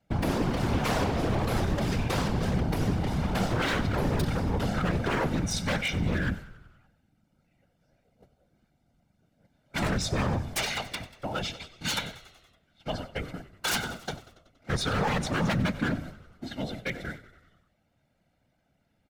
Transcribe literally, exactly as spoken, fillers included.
Inspection here. I smell delicious. Smells like victory. Yes, sir. It smells like victory. It smells like victory.